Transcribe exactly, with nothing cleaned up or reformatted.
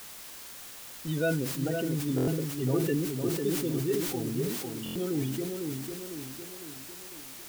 Ivan Mackenzie est britannique spécialisé en chinologie.